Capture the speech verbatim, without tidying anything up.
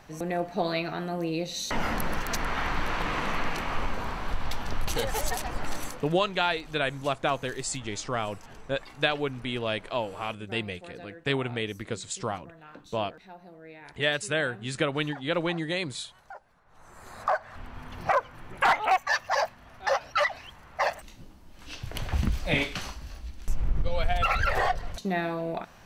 No pulling on the leash. The one guy that I left out there is C J Stroud. That that wouldn't be like, oh, how did they make it? Like they would have made it because of Stroud. But yeah, it's there. You just gotta win your you gotta win your games. Hey, go ahead. No